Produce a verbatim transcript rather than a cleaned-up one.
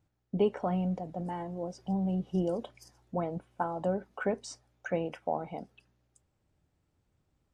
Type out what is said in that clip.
They claim that the man was only healed when Father Cripps prayed for him.